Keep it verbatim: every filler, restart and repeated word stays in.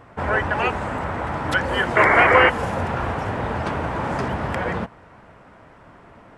Break them up. Let's see yourself that way.